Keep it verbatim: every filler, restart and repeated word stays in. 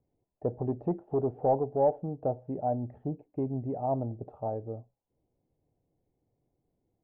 Der Politik wurde vorgeworfen, dass sie einen Krieg gegen die Armen betreibe.